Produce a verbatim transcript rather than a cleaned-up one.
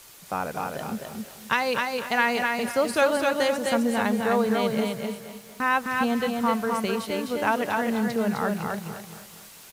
thought about them. I, I and I and I'm still struggling with this. It's something that I'm growing in. Is have candid conversations without it turning into an argument.